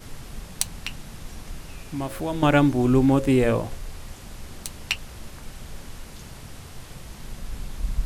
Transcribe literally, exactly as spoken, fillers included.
Mafua marambulu modhiewo